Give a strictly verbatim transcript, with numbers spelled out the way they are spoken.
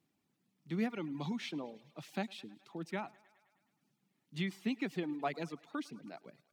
Do we have an emotional affection towards God? Do you think of him like as a person in that way?